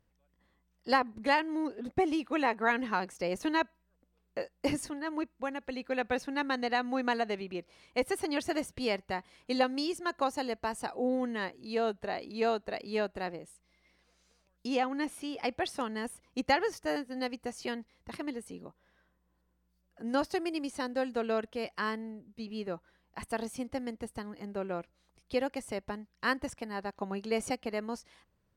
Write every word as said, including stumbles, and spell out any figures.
La gran película Groundhog's Day es una, es una muy buena película, pero es una manera muy mala de vivir. Este señor se despierta y la misma cosa le pasa una y otra y otra y otra vez. Y aún así hay personas, y tal vez ustedes en una habitación, déjenme les digo, no estoy minimizando el dolor que han vivido. Hasta recientemente están en dolor. Quiero que sepan, antes que nada, como iglesia queremos